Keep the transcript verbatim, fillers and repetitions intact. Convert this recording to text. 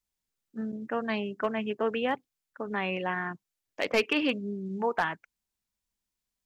Ừm, câu này câu này thì tôi biết. Câu này là tại thấy cái hình mô tả